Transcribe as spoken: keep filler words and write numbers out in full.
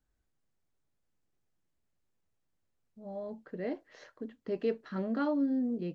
어, 그래? 그 좀 되게 반가운